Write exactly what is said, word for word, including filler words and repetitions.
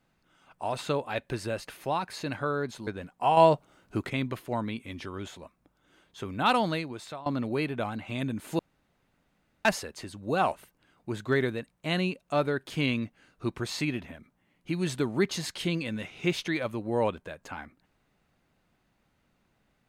Also, I possessed flocks and herds larger than all who came before me in Jerusalem. So not only was Solomon waited on hand and foot, assets, his wealth was greater than any other king who preceded him. He was the richest king in the history of the world at that time.